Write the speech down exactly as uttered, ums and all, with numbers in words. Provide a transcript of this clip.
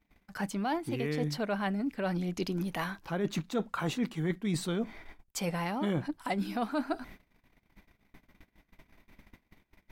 하지만 세계 예. 최초로 하는 그런 일들입니다. 달에 직접 가실 계획도 있어요? 제가요? 예. 아니요.